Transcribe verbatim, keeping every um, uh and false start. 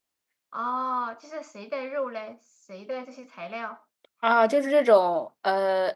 哦，就是谁带肉嘞？谁带这些材料？啊，就是这种，呃，